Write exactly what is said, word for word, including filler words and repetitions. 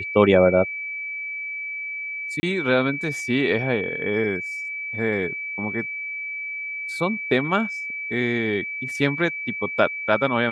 historia, ¿verdad? Sí, realmente sí, es, eh, es eh, como que son temas eh, que siempre tipo ta- tratan obviamente